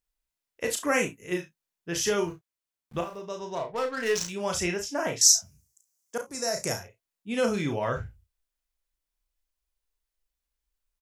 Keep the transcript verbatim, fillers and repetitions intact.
It's great. It, the show, blah, blah, blah, blah, blah. Whatever it is you want to say that's nice. Don't be that guy. You know who you are.